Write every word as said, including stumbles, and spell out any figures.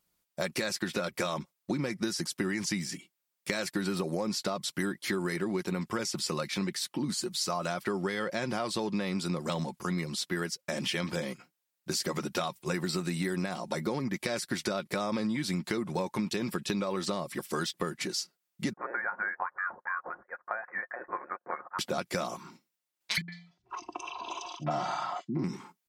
At Caskers dot com, we make this experience easy. Caskers is a one-stop spirit curator with an impressive selection of exclusive, sought-after, rare, and household names in the realm of premium spirits and champagne. Discover the top flavors of the year now by going to Caskers dot com and using code welcome ten for ten dollars off your first purchase. Get Caskers dot com. Ah, hmm.